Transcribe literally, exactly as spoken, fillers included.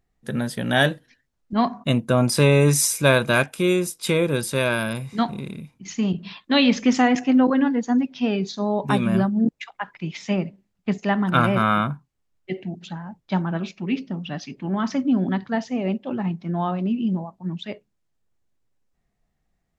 internacional. No, Entonces, la verdad que es chévere, o sea, no, eh, sí. No, y es que sabes que es lo bueno, Alessandra, que eso ayuda dime, mucho a crecer, que es la manera de tú, ajá, de tú, o sea, llamar a los turistas. O sea, si tú no haces ninguna clase de evento, la gente no va a venir y no va a conocer.